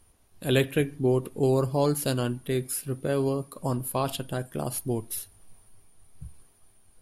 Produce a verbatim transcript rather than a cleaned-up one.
Electric Boat overhauls and undertakes repair work on fast attack class boats.